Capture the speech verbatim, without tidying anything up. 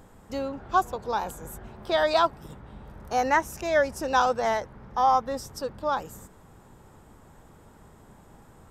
do hustle classes, karaoke. And that's scary to know that all this took place.